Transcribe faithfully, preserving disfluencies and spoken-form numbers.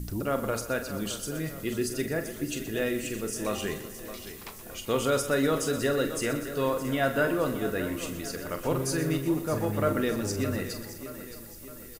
быстро обрастать мышцами и достигать впечатляющего сложения. Что же остается делать тем, кто не одарен выдающимися пропорциями и у кого проблемы с генетикой?